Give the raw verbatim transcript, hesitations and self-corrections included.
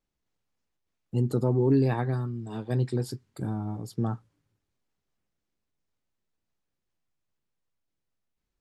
انت طب قول لي حاجة عن اغاني كلاسيك آه، اسمعها.